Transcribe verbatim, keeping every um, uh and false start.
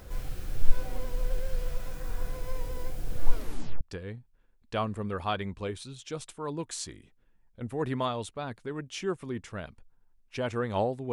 Day, down from their hiding places just for a look-see, and forty miles back they would cheerfully tramp, chattering all the way.